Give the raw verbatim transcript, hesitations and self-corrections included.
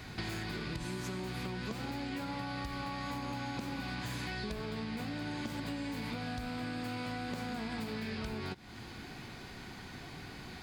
Les enfants voyant la main des vagues.